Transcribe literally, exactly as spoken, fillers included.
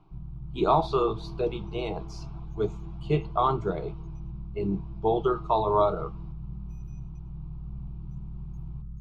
He also studied dance with Kit Andre in Boulder, Colorado.